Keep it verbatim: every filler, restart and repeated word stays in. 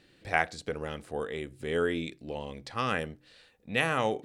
PACT has been around for a very long time. Now,